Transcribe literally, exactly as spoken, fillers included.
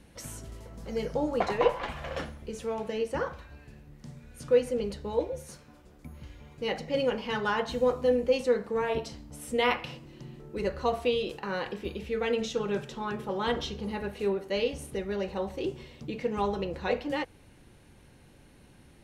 And then all we do is roll these up, squeeze them into balls. Now, depending on how large you want them, these are a great snack with a coffee. Uh, if, you, if you're running short of time for lunch, you can have a few of these. They're really healthy. You can roll them in coconut.